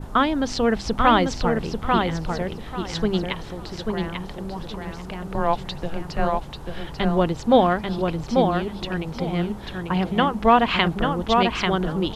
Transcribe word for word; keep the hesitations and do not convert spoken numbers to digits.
I am a sort of surprise party, sort of surprise he answered, party, he swinging Ethel to swinging Ethel and watching her scamper off to the hotel. Off to the hotel. And what is more, and what is more, turning to him, I have not brought a hamper which makes one of me.